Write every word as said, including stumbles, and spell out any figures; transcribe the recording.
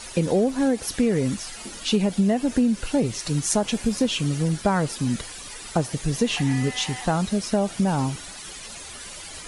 In all her experience, she had never been placed in such a position of embarrassment as the position in which she found herself now.